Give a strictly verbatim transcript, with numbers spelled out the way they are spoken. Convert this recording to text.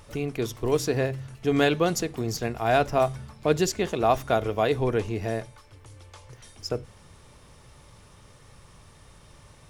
तीन के उस गिरोह से है जो मेलबर्न से क्वींसलैंड आया था और जिसके खिलाफ कार्रवाई हो रही है।